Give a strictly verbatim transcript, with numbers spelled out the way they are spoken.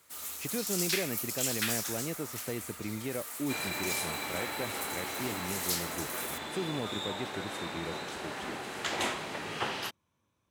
четвёртого ноября на телеканале «Моя планета» состоится премьера очень интересного проекта «Россия вне зоны ГУ», созданного при поддержке Русского географического общества.